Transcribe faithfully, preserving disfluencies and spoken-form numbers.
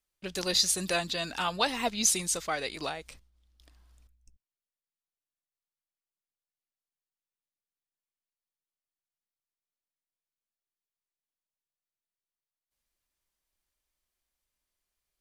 of Delicious in Dungeon. Um, what have you seen so far that you like?